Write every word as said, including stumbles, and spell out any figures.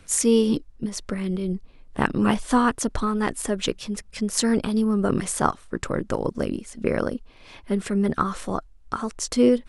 See, Miss Brandon, that my thoughts upon that subject can concern anyone but myself, retorted the old lady severely, and from an awful altitude